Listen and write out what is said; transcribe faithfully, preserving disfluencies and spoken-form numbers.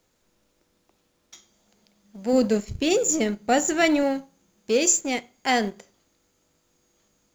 буду в пензе позвоню песня and